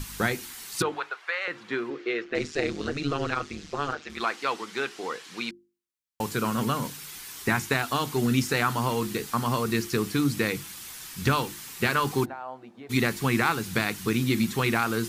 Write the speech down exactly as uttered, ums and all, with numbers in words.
right? So what the feds do is they say, well, let me loan out these bonds and be like, yo, we're good for it. We defaulted on a loan. That's that uncle when he say, I'm gonna hold it, I'm gonna hold this till Tuesday. Dope. That uncle not only give you that twenty dollars back, but he give you twenty dollars